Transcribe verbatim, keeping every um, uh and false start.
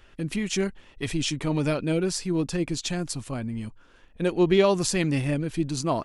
In future, if he should come without notice, he will take his chance of finding you, and it will be all the same to him if he does not.